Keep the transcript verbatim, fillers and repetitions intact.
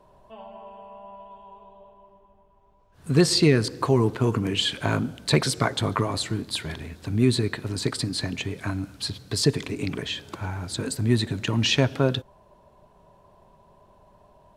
This year's choral pilgrimage um, takes us back to our grassroots, really, the music of the sixteenth century and specifically English. Uh, so it's the music of John Shepherd,